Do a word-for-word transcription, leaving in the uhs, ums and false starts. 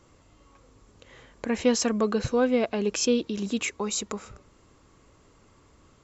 профессор богословия алексей ильич осипов